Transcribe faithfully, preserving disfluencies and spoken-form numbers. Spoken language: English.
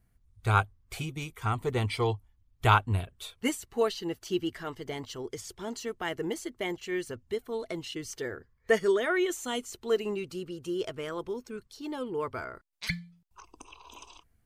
dot t v confidential dot net. This portion of T V Confidential is sponsored by The Misadventures of Biffle and Schuster, the hilarious side-splitting new D V D available through Kino Lorber.